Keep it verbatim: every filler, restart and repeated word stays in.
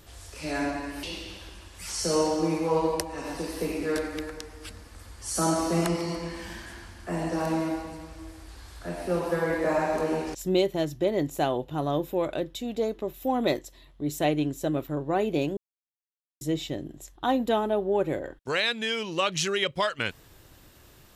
care. So we will have to figure something, and I, I feel very badly. Smith has been in Sao Paulo for a two-day performance, reciting some of her writing. Musicians. I'm Donna Warder. Brand new luxury apartment.